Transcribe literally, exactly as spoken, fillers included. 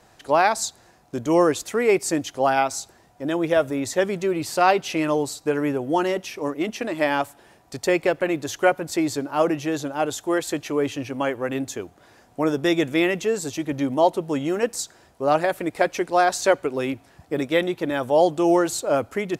glass. The door is three eighths inch glass, and then we have these heavy-duty side channels that are either one inch or inch and a half to take up any discrepancies and outages and out-of-square situations you might run into. One of the big advantages is you can do multiple units without having to cut your glass separately. And again, you can have all doors uh, predetermined